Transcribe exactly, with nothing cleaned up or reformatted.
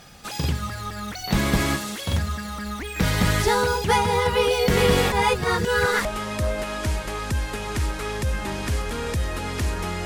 Don't bury me like I'm not